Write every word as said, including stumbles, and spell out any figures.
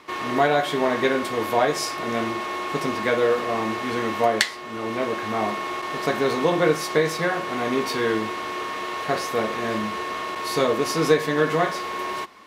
You might actually want to get into a vise and then put them together um, using a vise, and they'll never come out. Looks like there's a little bit of space here, and I need to press that in. So this is a finger joint.